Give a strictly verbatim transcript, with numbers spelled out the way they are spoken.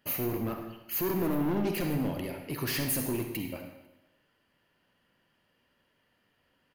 forma, formano un'unica memoria e coscienza collettiva.